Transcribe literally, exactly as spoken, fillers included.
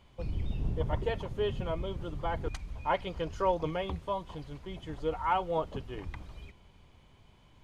If I catch a fish and I move to the back of, I can control the main functions and features that I want to do.